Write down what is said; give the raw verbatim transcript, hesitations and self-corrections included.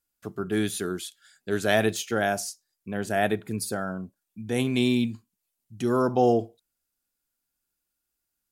for producers. There's added stress and there's added concern. They need durable